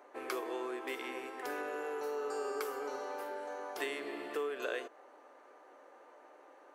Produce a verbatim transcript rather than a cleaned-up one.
Rồi bị thương, tim tôi lại